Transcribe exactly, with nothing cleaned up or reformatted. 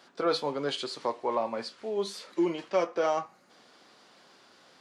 Trebuie să mă gândesc ce să fac cu ăla, am mai spus. Unitatea.